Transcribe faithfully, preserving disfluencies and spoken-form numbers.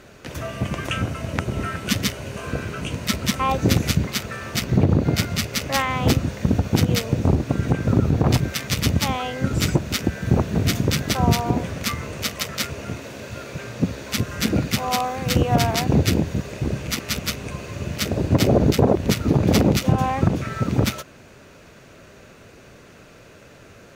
I just prank you. Thanks for for your your